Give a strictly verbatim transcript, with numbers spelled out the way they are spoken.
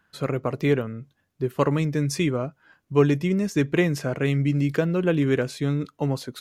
Se repartieron, de forma intensiva, boletines de prensa reivindicando la liberación homosexual.